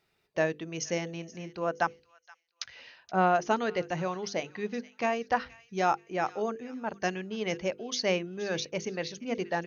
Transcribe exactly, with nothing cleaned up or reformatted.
käyttäytymiseen, niin, niin tuota, ää, sanoit, että he on usein kyvykkäitä ja, ja olen ymmärtänyt niin, että he usein myös, esimerkiksi jos mietitään